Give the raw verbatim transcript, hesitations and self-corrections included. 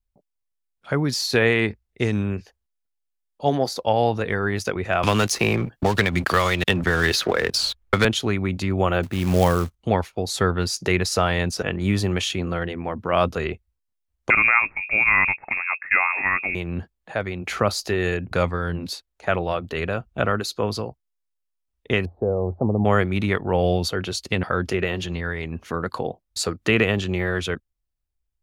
I would say in almost all the areas that we have on the team, we're going to be growing in various ways. Eventually, we do want to be more, more full service data science and using machine learning more broadly. But in having trusted, governed catalog data at our disposal. And so some of the more immediate roles are just in our data engineering vertical. So data engineers are